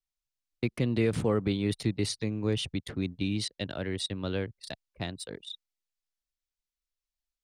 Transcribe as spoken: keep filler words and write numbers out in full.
It can therefore be used to distinguish between these and other similar ca- cancers.